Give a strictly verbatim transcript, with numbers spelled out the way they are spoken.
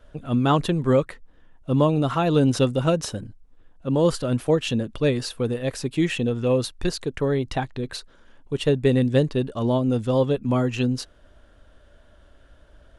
a mountain brook among the highlands of the Hudson, a most unfortunate place for the execution of those piscatory tactics which had been invented along the velvet margins